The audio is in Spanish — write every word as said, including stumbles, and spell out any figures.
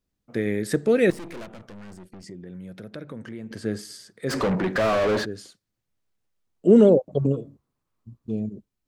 Te- se podría decir que la parte más difícil del mío, tratar con clientes es, es complicado a veces. Uno, como,